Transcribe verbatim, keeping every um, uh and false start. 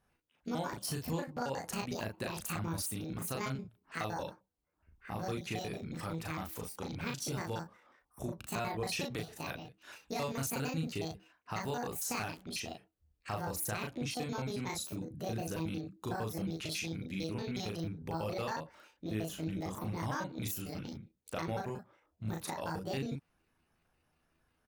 ما چطور با طبیعت در تماسیم؟ مثلا هوا هوایی که میخوایم تنفس کنیم، هرچی هوا خوبتر باشه بهتره. یا مثلا این که هوا سرد میشه هوا سرد میشه ما میریم از تو دل زمین گاز میکشیم بیرون میبریم بالا میرسونیم به خونه ها میسوزونیم. دما رو متعادل